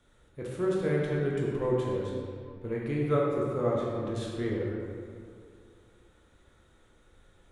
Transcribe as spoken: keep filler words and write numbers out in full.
At first I intended to protest, but I gave up the thought in despair.